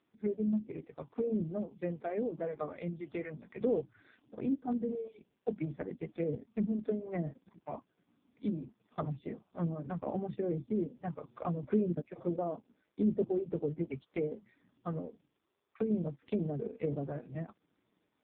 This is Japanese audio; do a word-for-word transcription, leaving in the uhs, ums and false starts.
フレディ・マーキュリーというかクイーンの全体を誰かが演じてるんだけど、いい感じにコピーされてて、で本当にね、なんかいい話よ。あのなんか面白いし、なんかあのクイーンの曲がいいとこいいとこ出てきて、あのクイーンの好きになる映画だよね。